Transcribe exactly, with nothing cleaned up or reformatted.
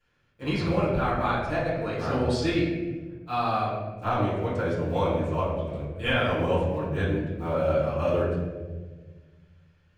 And he's going to Power Five technically, so we'll see. Uh, I mean, Fuente's the one who thought it was going to yeah. go well for him, didn't. Uh, other